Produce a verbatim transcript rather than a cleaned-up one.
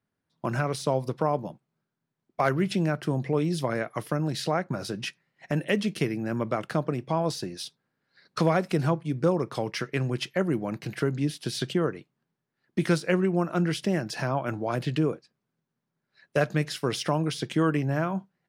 on how to solve the problem by reaching out to employees via a friendly Slack message and educating them about company policies. Kolide can help you build a culture in which everyone contributes to security, because everyone understands how and why to do it. That makes for a stronger security now